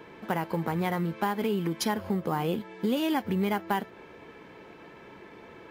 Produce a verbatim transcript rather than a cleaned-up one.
para acompañar a mi padre y luchar junto a él. Lee la primera parte.